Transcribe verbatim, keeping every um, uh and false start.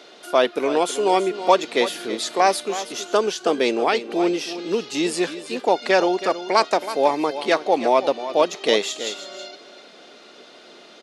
Vai pelo nosso nome, Podcast Filmes Clássicos. Estamos também no iTunes, no Deezer e em qualquer outra plataforma que acomoda podcasts.